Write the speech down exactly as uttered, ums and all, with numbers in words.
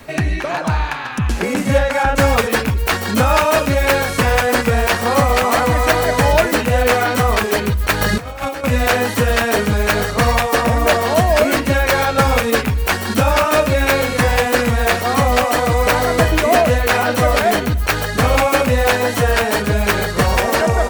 Y llega Nori, Nori es el mejor. Y llega Nori, Nori es el mejor. Y llega Nori, Nori es el mejor. Y llega Nori, Nori es el mejor.